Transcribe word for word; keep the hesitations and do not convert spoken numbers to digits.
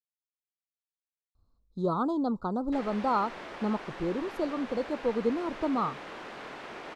யானை நம் கனவுல வந்தா நமக்கு பெரும் செல்வம் கிடைக்கப் போகுதுன்னு அர்த்தமா?